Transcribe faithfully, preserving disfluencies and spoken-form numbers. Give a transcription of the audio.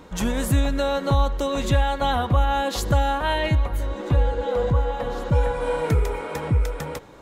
Жүзүнөн оту жана баштайт.